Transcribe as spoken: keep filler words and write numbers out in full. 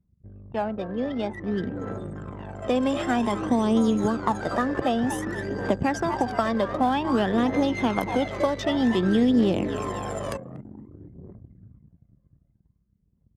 during the New Year's Eve. They may hide a coin in one of the dumplings. The person who finds the coin will likely have a good fortune in the new year.